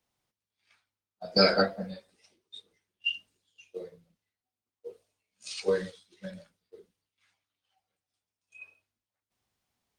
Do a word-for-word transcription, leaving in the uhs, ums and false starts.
Хотя, как понять, что именно? Какое служение?